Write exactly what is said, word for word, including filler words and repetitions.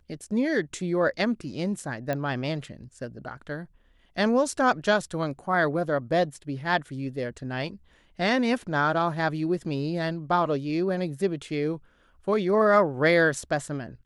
"It's nearer to your empty inside than my mansion," said the doctor, "and we'll stop just to inquire whether a bed's to be had for you there tonight, and if not, I'll have you with me, and bottle you and exhibit you, for you're a rare specimen."